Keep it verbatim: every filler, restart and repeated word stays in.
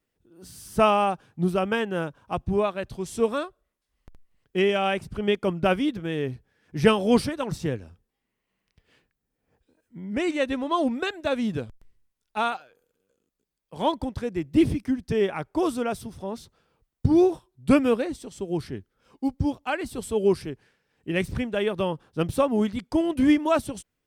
ça nous amène à pouvoir être serein et à exprimer comme David, mais j'ai un rocher dans le ciel. Mais il y a des moments où même David a rencontré des difficultés à cause de la souffrance pour demeurer sur ce rocher ou pour aller sur ce rocher. Il exprime d'ailleurs dans un psaume où il dit « Conduis-moi sur